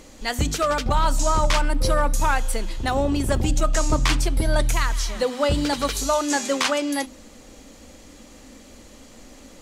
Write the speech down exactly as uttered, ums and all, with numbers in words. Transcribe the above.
Nazichora bars wao wanachora pattern, nawaumiza vichwa kama picha bila caption. The way never flow na the way na